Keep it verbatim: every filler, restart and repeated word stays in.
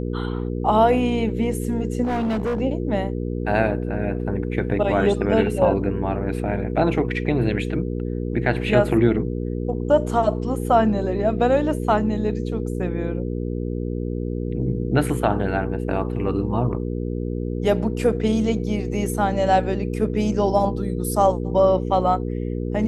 Ay, Will Smith'in oynadığı değil mi? Evet, evet, hani bir köpek var işte, böyle bir Bayılırım. salgın var vesaire. Ben de çok küçükken izlemiştim. Birkaç bir şey Ya hatırlıyorum. çok da tatlı sahneler ya. Ben öyle sahneleri çok seviyorum. Nasıl sahneler mesela, hatırladığın var mı? Ya bu köpeğiyle girdiği sahneler, böyle köpeğiyle olan duygusal bağı falan. Hani